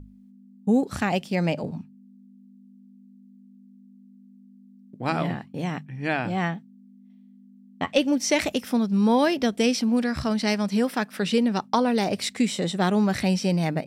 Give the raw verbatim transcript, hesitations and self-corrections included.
Hoe ga ik hiermee om? Wauw. Ja, ja, ja. ja. Nou, ik moet zeggen, ik vond het mooi dat deze moeder gewoon zei... want heel vaak verzinnen we allerlei excuses waarom we geen zin hebben